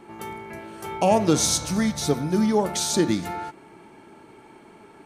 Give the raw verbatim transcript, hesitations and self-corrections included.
On the streets of New York City,